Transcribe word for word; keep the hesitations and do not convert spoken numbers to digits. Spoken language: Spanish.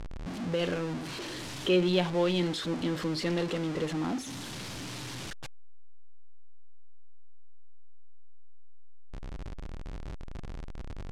ver qué días voy en, su, en función del que me interesa más.